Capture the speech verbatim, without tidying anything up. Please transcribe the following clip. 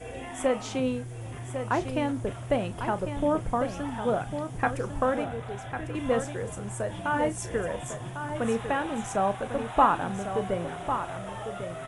said she. I can't but think how the poor parson looked after parting with his pretty mistress in such high spirits when he found himself at the bottom of the dam.